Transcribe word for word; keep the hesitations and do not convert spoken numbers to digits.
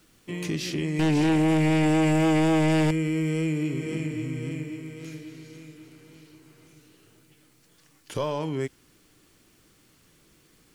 کشید تا